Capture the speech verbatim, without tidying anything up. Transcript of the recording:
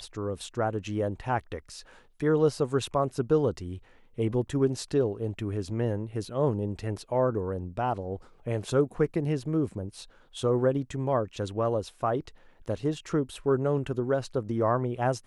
master of strategy and tactics, fearless of responsibility, able to instill into his men his own intense ardor in battle, and so quick in his movements, so ready to march as well as fight, that his troops were known to the rest of the army as